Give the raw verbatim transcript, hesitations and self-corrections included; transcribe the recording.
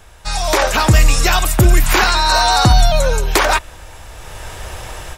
How many hours do we fly?